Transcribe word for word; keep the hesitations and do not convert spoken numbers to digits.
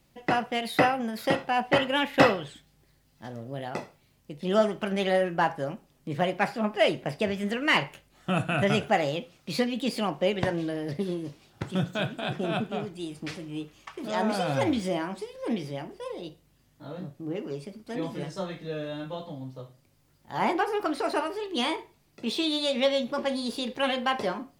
Pas faire ça, on ne sait pas faire grand-chose. Alors voilà. Et puis l'autre prenait le bâton. Il ne fallait pas se tromper, parce qu'il y avait une remarque. Ça faisait pareil. Puis celui qui se trompait, par exemple, l'autisme, ah, mais c'est amusant, c'est amusant, vous savez. Ah oui? Oui, oui, c'est tout amusant. Et on faisait ça avec le, un bâton comme ça? Ah, un bâton comme ça, ça faisait bien. Puis si j'avais une compagnie ici, il prenait le bâton.